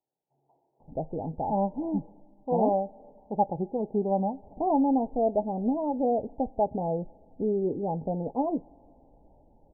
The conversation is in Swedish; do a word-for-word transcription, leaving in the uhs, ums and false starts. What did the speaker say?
Patienten. Ja. Mm. Ja. Och pappa tyckte det var kul att vara med? Ja, men alltså han har stöttat mig i, egentligen i allt.